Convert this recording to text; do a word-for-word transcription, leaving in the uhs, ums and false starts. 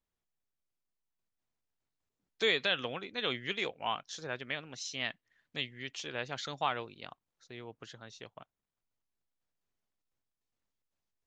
对，但是龙利那种鱼柳嘛，吃起来就没有那么鲜，那鱼吃起来像生化肉一样，所以我不是很喜欢。